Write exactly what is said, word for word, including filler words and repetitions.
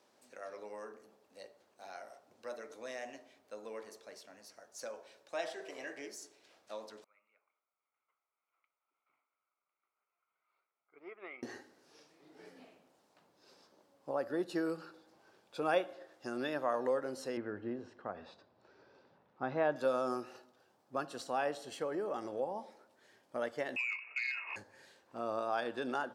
that our Lord, that uh, Brother Glenn, the Lord has placed on his heart. So, pleasure to introduce Elder Glenn Deal. Good evening. Good evening. Well, I greet you tonight in the name of our Lord and Savior, Jesus Christ. I had uh, a bunch of slides to show you on the wall, but I can't. Uh, I did not